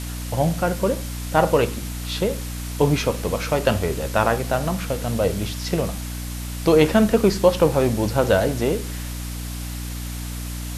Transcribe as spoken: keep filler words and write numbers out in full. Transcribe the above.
অহংকার করে তারপরে কি সে অভিশপ্ত বা শয়তান হয়ে যায়। তার আগে তার নাম শয়তান বা ইবলিস ছিল না। তো এখান থেকে স্পষ্টভাবে বোঝা যায় যে